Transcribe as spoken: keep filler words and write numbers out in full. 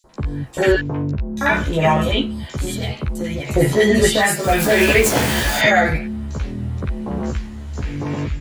Inandning. Jättejättefin. Det känns som en väldigt hög